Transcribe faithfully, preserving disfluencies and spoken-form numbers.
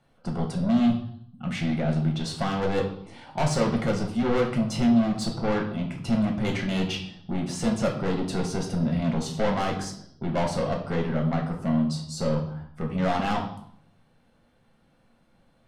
to me. I'm sure you guys will be just fine with it. Also, because of your continued support and continued patronage, we've since upgraded to a system that handles four mics. We've also upgraded our microphones. So from here on out,